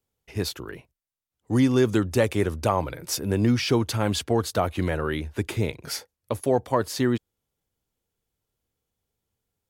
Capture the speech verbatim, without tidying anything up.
history. Relive their decade of dominance in the new Showtime sports documentary, The Kings, a four-part series